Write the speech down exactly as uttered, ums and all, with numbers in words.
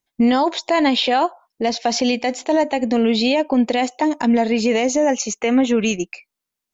No obstant això, les facilitats de la tecnologia contrasten amb la rigidesa del sistema jurídic.